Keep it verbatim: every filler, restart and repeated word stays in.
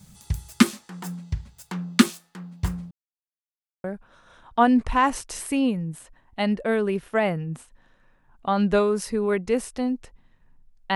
On past scenes and early friends, on those who were distant